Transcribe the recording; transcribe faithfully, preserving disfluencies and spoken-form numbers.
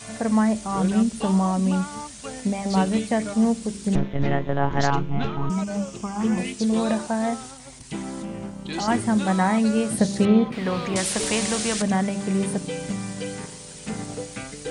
फरमाए आमीन सुम्मा आमीन। मैं माज़रत चाहती हूँ, कुछ दिनों से मेरा गला खराब है, थोड़ा मुश्किल हो रहा है। आज हम बनाएंगे सफ़ेद लोबिया। सफ़ेद लोबिया बनाने के लिए सब